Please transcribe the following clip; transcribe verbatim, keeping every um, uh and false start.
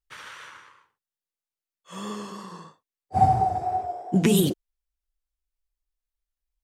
Beat.